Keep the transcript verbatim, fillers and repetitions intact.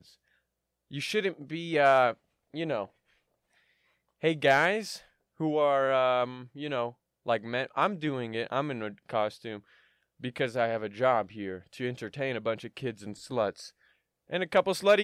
You shouldn't be, uh, you know, hey guys who are, um, you know, like men. I'm doing it. I'm in a costume because I have a job here to entertain a bunch of kids and sluts and a couple slutty